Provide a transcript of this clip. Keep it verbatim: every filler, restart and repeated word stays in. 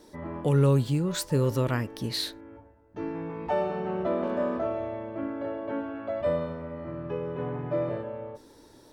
Ολόγιος Θεοδωράκης.